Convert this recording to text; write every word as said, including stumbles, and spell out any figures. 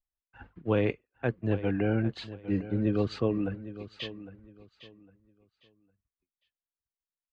Wei had never learned the universal language.